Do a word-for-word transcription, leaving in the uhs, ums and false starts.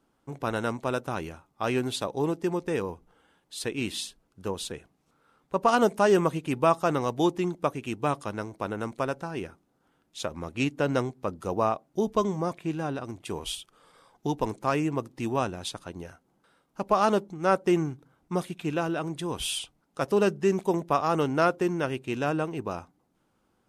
ang pananampalataya ayon sa First Timoteo six twelve. Papaano tayo makikibaka ng abuting pakikibaka ng pananampalataya? Sa magitan ng paggawa upang makilala ang Diyos, upang tayo magtiwala sa Kanya. Papaano natin makikilala ang Diyos? Katulad din kung paano natin nakikilala ang iba,